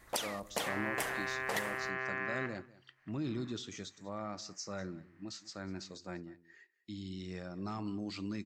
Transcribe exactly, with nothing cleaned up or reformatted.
обстановки, ситуации и так далее. Мы, люди, существа социальные, мы социальные создания. И нам нужны